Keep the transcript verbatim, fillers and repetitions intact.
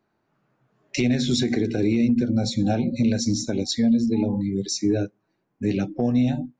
Tiene su secretaría internacional en las instalaciones de la Universidad de Laponia